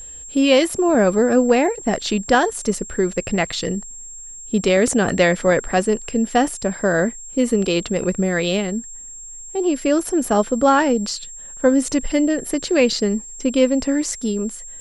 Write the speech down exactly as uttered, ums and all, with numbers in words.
He is, moreover, aware that she does disapprove the connection. He dares not, therefore, at present confess to her his engagement with Marianne, and he feels himself obliged, from his dependent situation, to give into her schemes,